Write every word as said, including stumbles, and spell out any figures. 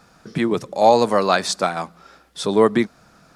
be with all of our lifestyle. So Lord, be